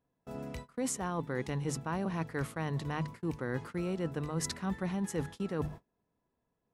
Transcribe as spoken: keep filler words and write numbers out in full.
Chris Albert and his biohacker friend Matt Cooper created the most comprehensive keto